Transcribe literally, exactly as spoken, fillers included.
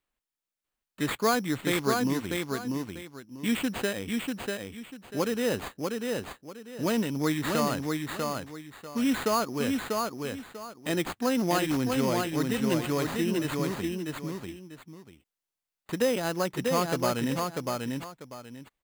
Describe your favorite movie. Your favorite movie. You should say. You should say. You should say what it is. What it is. What it is. When and where you saw it. Where you saw it. Who you saw it with. Who you saw it with. And explain why you enjoyed or didn't enjoy seeing this movie. Seeing this movie. Today I'd like to talk about an talk about an talk about an